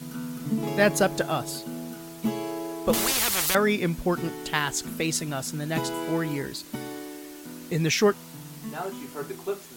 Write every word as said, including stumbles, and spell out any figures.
That's up to us. But we have a very important task facing us in the next four years. In the short... Now that you've heard the clips...